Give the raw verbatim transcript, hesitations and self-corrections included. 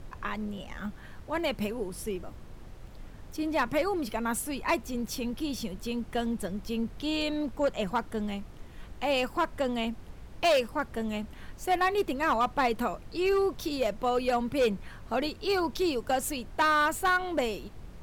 安娘，阮的皮肤有水无？真正皮肤毋是干那水，爱真清气，像真光泽、真紧骨会发光的，会发光的，会发光的。所以咱一定要互我拜托，有气的保养品，互你有气又个水，打赏袂